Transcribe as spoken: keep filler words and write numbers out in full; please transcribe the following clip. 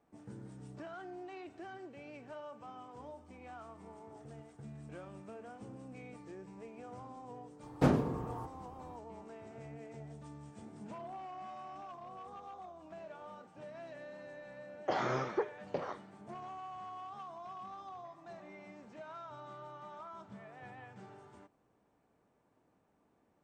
ठंडी ठंडी हवाओं की आहों में रंग बिरंगी तितलियों में वो मेरा दिल वो मेरी जान है।